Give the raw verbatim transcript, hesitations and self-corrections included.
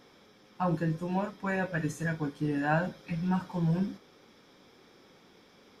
Aunque el tumor puede aparecer a cualquier edad, es más común